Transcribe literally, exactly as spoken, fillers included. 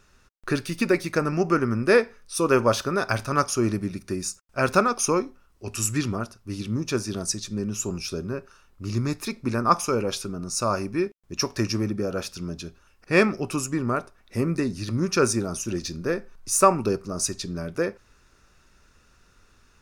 kırk iki dakikanın bu bölümünde SODEV Başkanı Ertan Aksoy ile birlikteyiz. Ertan Aksoy, otuz bir Mart ve yirmi üç Haziran seçimlerinin sonuçlarını milimetrik bilen Aksoy araştırmanın sahibi ve çok tecrübeli bir araştırmacı. Hem otuz bir Mart hem de yirmi üç Haziran sürecinde İstanbul'da yapılan seçimlerde